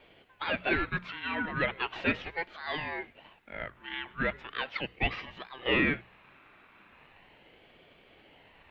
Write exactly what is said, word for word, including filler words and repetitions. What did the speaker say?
I gave it to you, you got access to the time. Uh, we have to answer questions that I'm here.